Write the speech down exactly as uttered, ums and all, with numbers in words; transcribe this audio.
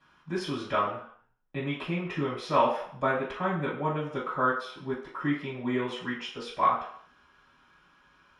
This was done, and he came to himself by the time that one of the carts with the creaking wheels reached the spot.